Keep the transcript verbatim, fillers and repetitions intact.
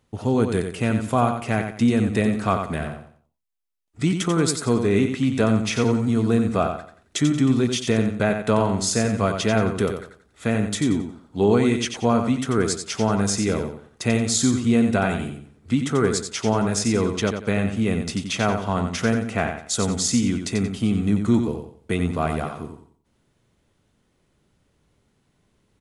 Hoa de kem fa kak diem den kok now. Vi tourist ko the ap dung cho nyu lin vat, tu du lich den bat dong san va jiao duk, fan tu, loi ich qua vi tourist chuan seo, tang su hien dai, vi tourist chuan seo jup ban hien ti chow han tren kak som siu tim kim nu Google, bing va Yahoo.